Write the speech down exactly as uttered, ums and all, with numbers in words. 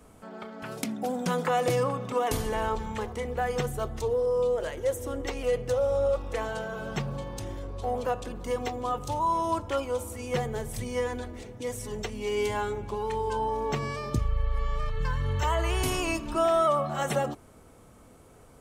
Ungangale udwala matenda yosapora Yesu ndiye dokta. Ungapite mu mavuto yosiyana siyana Yesu ndiye yango. Aliko aza